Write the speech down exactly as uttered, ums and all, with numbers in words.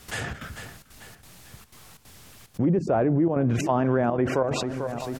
We decided we wanted to define reality for ourselves.